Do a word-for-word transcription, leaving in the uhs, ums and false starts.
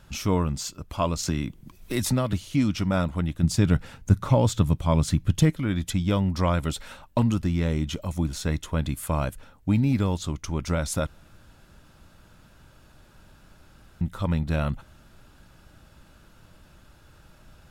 insurance policy. It's not a huge amount when you consider the cost of a policy, particularly to young drivers under the age of, we'll say, twenty-five. We need also to address that coming down.